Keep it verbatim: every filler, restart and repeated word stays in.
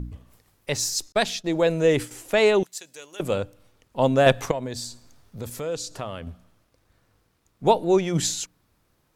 especially when they fail to deliver on their promise the first time? What will you